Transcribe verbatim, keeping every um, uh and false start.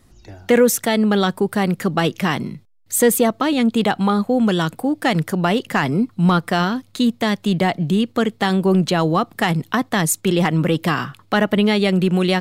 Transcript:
Teruskan melakukan kebaikan. Sesiapa yang tidak mahu melakukan kebaikan, maka kita tidak dipertanggungjawabkan atas pilihan mereka. Para pendengar yang dimuliakan